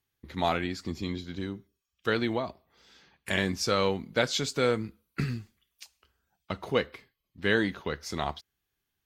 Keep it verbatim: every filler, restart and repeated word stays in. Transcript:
Commodities continue to do fairly well. And so that's just a, a quick, very quick synopsis